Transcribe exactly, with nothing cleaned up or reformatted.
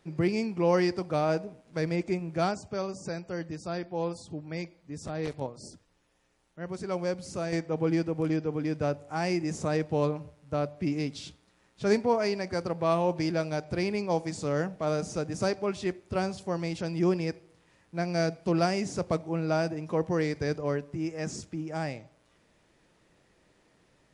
bringing glory to God by making gospel-centered disciples who make disciples. Meron po silang website, w w w dot i disciple dot p h. Siya din po ay nagtatrabaho bilang uh, training officer para sa Discipleship Transformation Unit ng uh, Tulay sa Pag-unlad Incorporated or T S P I.